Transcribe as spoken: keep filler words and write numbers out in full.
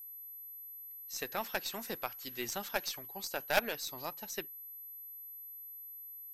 Cette infraction fait partie des infractions constatables sans interception.